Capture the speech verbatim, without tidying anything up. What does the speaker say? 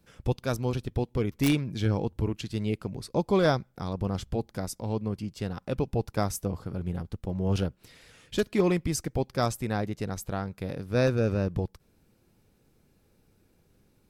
Podcast môžete podporiť tým, že ho odporúčite niekomu z okolia, alebo náš podcast ohodnotíte na Apple Podcastoch, veľmi nám to pomôže. Všetky olympijské podcasty nájdete na stránke w w w bodka